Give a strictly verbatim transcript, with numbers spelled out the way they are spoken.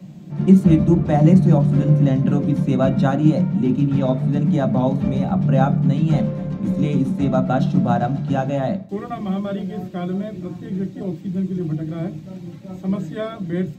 इस हेतु पहले से ऑक्सीजन सिलेंडरों की सेवा जारी है, लेकिन ये ऑक्सीजन के अभाव में अपर्याप्त नहीं है, इसलिए इस सेवा का शुभारंभ किया गया है। कोरोना महामारी के इस काल में प्रत्येक व्यक्ति ऑक्सीजन के लिए भटक रहा है। समस्या बेड